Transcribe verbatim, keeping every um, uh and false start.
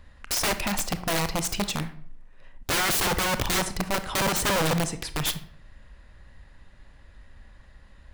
sarcastically at his teacher. There was something positively condescending in his expression.